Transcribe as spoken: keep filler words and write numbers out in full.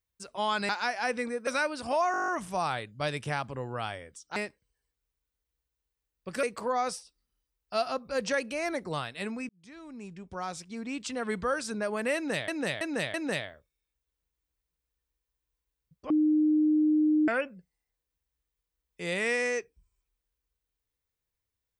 on it. I, I think that because I was horrified by the Capitol riots. I, because they crossed a, a, a gigantic line. And we do need to prosecute each and every person that went in there. In there. In there. In there. But it